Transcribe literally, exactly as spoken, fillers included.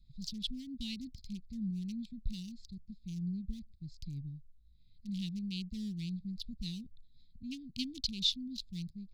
Sisters were invited to take their morning's repast at the family breakfast table, and having made their arrangements without, the invitation was frankly